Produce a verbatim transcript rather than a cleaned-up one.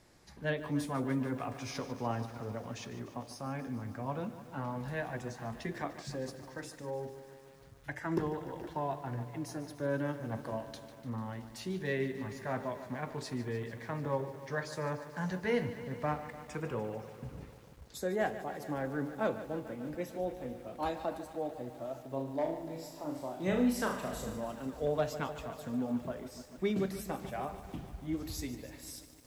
Then it comes to my window, but I've just shut the blinds because I don't want to show you outside in my garden. And here I just have two cactuses, a crystal, a candle, a little plot, and an incense burner. And I've got my T V, my Skybox, my Apple T V, a candle, dresser, and a bin. We're back to the door. So yeah, that is my room. Oh, one thing, this wallpaper. I've had this wallpaper for the longest time. Like, you know when you Snapchat someone and all their Snapchats are in one place? We were to Snapchat, you would see this.